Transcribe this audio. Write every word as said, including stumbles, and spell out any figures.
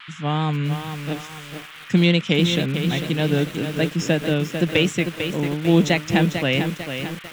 of, um, of communication. communication. Like, you know, the, the like you said, the, the basic Wojak template. template.